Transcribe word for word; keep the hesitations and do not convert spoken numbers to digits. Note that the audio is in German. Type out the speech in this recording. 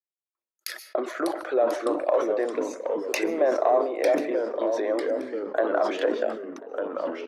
Am Flugplatz liegt außerdem das Tin Man Army Airfield Museum, ein Abstecher.